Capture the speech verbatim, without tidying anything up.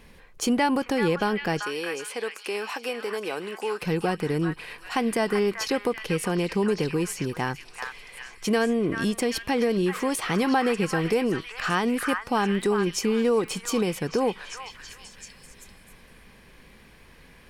진단부터 예방까지 새롭게 확인되는 연구 결과들은 환자들 치료법 개선에 도움이 되고 있습니다. 지난 이천십팔 년 이후 사 년 만에 개정된 간세포암종 진료 지침에서도